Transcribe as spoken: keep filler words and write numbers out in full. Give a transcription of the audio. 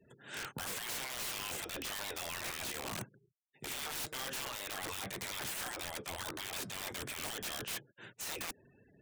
Refreshing the giant alarm as you want. If you have a spare giant or would like to connect further with the work that is done through Detroit Church, take